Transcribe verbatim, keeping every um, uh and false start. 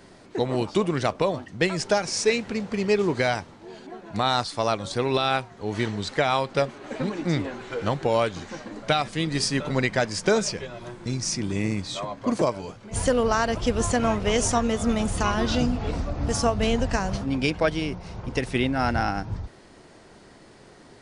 Como tudo no Japão, bem-estar sempre em primeiro lugar. Mas falar no celular, ouvir música alta, hum, hum, não pode. Tá a fim de se comunicar à distância? Em silêncio, por favor. Celular aqui você não vê, só mesmo mensagem. Pessoal bem educado. Ninguém pode interferir na... na...